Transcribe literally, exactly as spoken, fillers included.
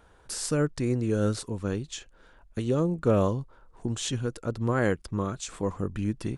thirteen years of age, a young girl whom she had admired much for her beauty